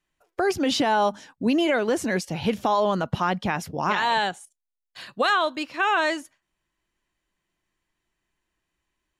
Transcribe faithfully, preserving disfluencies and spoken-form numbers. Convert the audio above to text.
First, Michelle, we need our listeners to hit follow on the podcast. Why? Yes. Well, because